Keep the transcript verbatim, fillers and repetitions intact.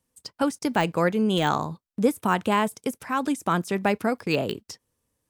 hosted by Gordon Neal. This podcast is proudly sponsored by Procreate.